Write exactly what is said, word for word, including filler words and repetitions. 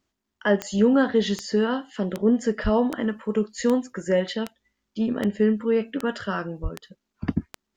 Als junger Regisseur fand Runze kaum eine Produktionsgesellschaft, die ihm ein Filmprojekt übertragen wollte.